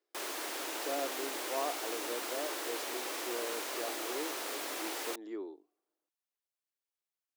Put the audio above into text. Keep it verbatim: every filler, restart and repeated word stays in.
Cha Minh Hua Alexander, Jasmine Xue Jiang Hui, and Vincent Leow.